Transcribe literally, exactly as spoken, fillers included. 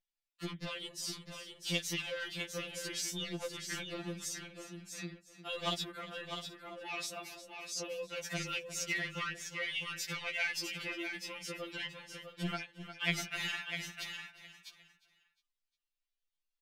Can't say there, can't say there, sleep with the gremlins. I love to recover, I love to recover a lot of stuff, so that's kind of like the scary part, scary ones, kind of like actually, kind of actually, stuff like that. I, I, I,